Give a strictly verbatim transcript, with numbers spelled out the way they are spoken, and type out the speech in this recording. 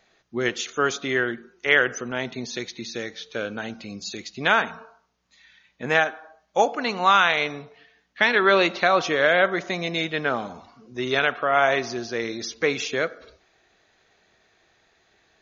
which first year aired from nineteen sixty-six to nineteen sixty-nine. And that opening line kind of really tells you everything you need to know. The Enterprise is a spaceship